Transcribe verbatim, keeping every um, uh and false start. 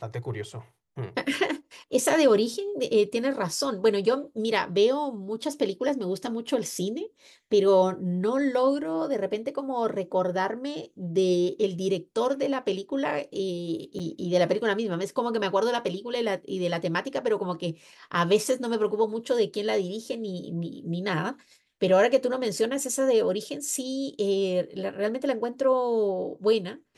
bastante curioso. Mm. Esa de origen, eh, tienes razón. Bueno, yo, mira, veo muchas películas, me gusta mucho el cine, pero no logro de repente como recordarme de el director de la película eh, y, y de la película misma. Es como que me acuerdo de la película y, la- y de la temática, pero como que a veces no me preocupo mucho de quién la dirige ni, ni, ni nada. Pero ahora que tú no mencionas esa de origen, sí, eh, la- realmente la encuentro buena.